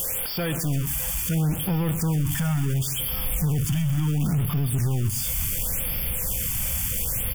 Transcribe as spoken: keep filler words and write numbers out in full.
exciting and overturned carriers for retrieval across the roads.